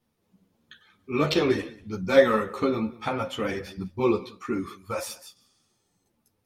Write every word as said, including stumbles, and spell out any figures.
Luckily, the dagger couldn't penetrate the bulletproof vest.